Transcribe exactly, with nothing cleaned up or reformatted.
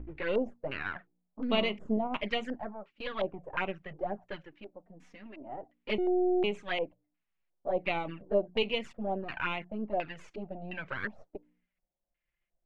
goes there. Mm-hmm. But it's not, it doesn't ever feel like it's out of the depth of the people consuming it. It's, it's like, like um, the biggest one that I think of is Steven Universe.